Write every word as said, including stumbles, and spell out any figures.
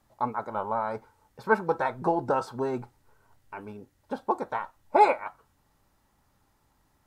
I'm not gonna lie. Especially with that Goldust wig. I mean, just look at that hair.